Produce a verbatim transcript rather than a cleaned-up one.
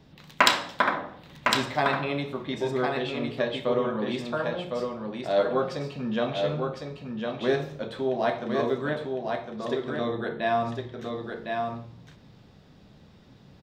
This is kind of handy for people who are fishing catch photo and release tournaments. Photo and release. Uh, works in conjunction. Uh, works in conjunction with a tool like the Boga Grip. A tool like the Boga Grip. Stick the Boga Grip down. Stick the Boga Grip down.